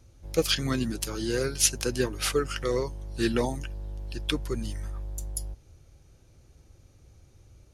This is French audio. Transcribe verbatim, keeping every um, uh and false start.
Patrimoine immatériel, c'est-à-dire le folklore, les langues, les toponymes.